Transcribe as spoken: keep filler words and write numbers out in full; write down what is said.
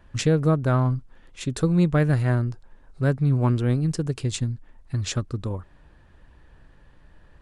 When she had got down, she took me by the hand, led me wandering into the kitchen, and shut the door.